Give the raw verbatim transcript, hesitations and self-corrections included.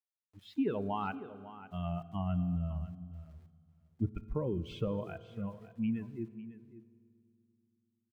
you see it a lot uh, on uh, with the pros. So, uh, you know, I mean, it, it,